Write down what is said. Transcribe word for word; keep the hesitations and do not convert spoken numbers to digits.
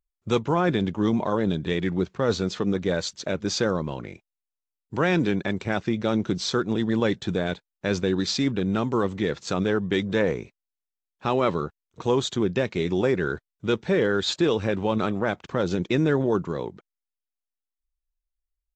The bride and groom are inundated with presents from the guests at the ceremony. Brandon and Kathy Gunn could certainly relate to that, as they received a number of gifts on their big day. However, close to a decade later, the pair still had one unwrapped present in their wardrobe.